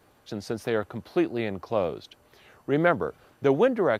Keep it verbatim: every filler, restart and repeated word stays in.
since they are completely enclosed. Remember, the wind direction